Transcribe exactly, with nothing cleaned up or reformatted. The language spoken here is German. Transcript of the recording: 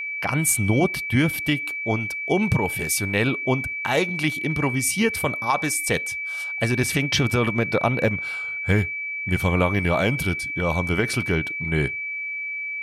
ganz notdürftig und unprofessionell und eigentlich improvisiert von A bis Z. Also das fängt schon damit an, ähm, hey, wir fangen lange in Ihr Eintritt. Ja, haben wir Wechselgeld? Nee.